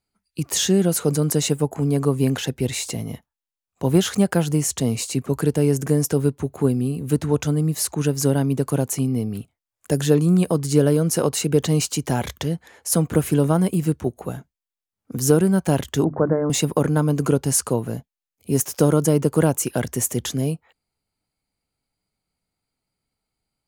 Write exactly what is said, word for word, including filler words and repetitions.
i trzy rozchodzące się wokół niego większe pierścienie. Powierzchnia każdej z części pokryta jest gęsto wypukłymi, wytłoczonymi w skórze wzorami dekoracyjnymi, także linie oddzielające od siebie części tarczy są profilowane i wypukłe. Wzory na tarczy układają się w ornament groteskowy. Jest to rodzaj dekoracji artystycznej,